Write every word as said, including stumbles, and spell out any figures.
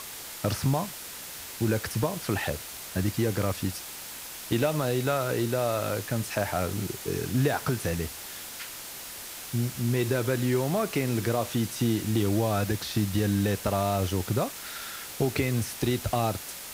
رسمه ولا كتبه في الحيط، هذيك هي جرافيتي. الا ما الا الا كانت صحيحه اللي عقلت عليه. مي دابا اليوم كاين الجرافيتي اللي هو هذاك الشيء ديال ليطراج وكذا، وكاين ستريت ارت